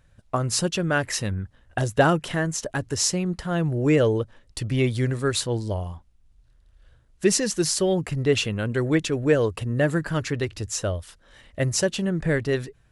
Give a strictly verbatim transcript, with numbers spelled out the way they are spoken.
on such a maxim as thou canst at the same time will to be a universal law. This is the sole condition under which a will can never contradict itself, and such an imperative